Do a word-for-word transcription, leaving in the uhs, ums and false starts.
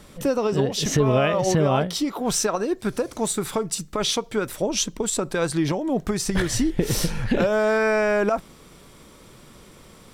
Peut-être raison, je sais c'est pas, vrai, on c'est verra vrai. Qui est concerné. Peut-être qu'on se fera une petite page championnat de France. Je sais pas si ça intéresse les gens, mais on peut essayer aussi. euh, la